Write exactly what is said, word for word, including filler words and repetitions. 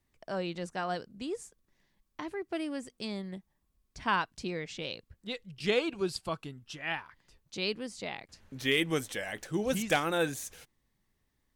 oh, you just got like these. Everybody was in top tier shape. Yeah, Jade was fucking jacked. Jade was jacked. Jade was jacked. Who was He's... Donna's